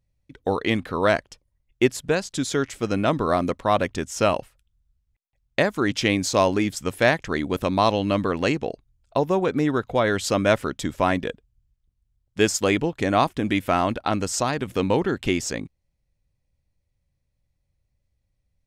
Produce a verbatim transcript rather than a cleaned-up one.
or incorrect, it's best to search for the number on the product itself. Every chainsaw leaves the factory with a model number label, although it may require some effort to find it. This label can often be found on the side of the motor casing.